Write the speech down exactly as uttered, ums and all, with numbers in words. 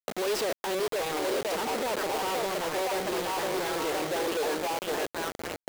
ways are, I need to talk about the problem of open and ungrounded and grounded and